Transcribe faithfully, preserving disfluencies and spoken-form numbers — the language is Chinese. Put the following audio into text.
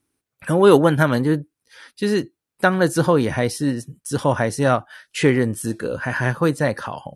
然后我有问他们，就就是当了之后也还是之后还是要确认资格，还还会再考齁。